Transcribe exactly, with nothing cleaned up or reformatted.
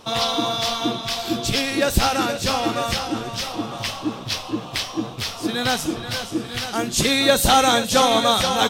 چیه سرانجامم چیه سرانجامم